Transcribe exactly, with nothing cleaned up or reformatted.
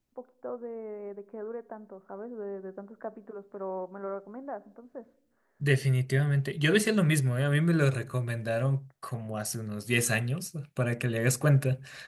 un poquito de, de que dure tanto, ¿sabes? De, de tantos capítulos, pero me lo recomiendas, entonces. Definitivamente. Yo decía lo mismo, ¿eh? A mí me lo recomendaron como hace unos diez años, para que le hagas cuenta.